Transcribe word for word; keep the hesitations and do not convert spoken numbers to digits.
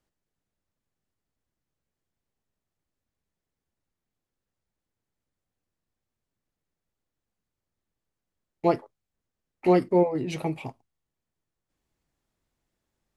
Oui, oui, oui, oui, je comprends.